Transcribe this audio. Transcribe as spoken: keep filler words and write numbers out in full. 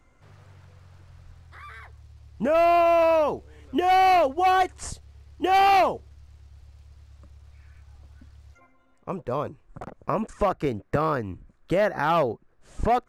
No! No! What? No! I'm done. I'm fucking done. Get out. Fuck